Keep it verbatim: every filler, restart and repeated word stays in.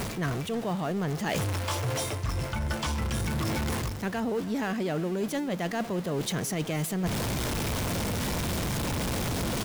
南中國海問題。大家好，以下係由陸女真為大家報道詳細嘅新聞。